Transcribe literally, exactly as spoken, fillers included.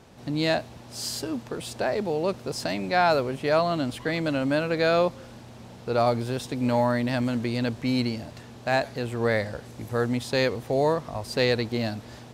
and yet super stable. Look, the same guy that was yelling and screaming a minute ago, the dog is just ignoring him and being obedient. That is rare. You've heard me say it before, I'll say it again.